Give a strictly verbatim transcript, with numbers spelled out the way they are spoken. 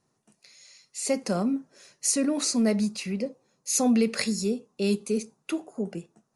Cet homme, selon son habitude, semblait prier et était tout courbé.